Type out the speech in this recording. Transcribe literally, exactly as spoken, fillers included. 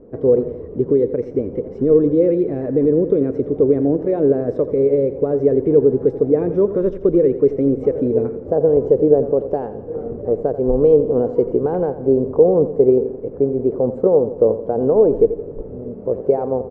di cui è il Presidente. Signor Olivieri, eh, benvenuto innanzitutto qui a Montreal, so che è quasi all'epilogo di questo viaggio, cosa ci può dire di questa iniziativa? È stata un'iniziativa importante, sono stati momenti, una settimana di incontri e quindi di confronto tra noi che portiamo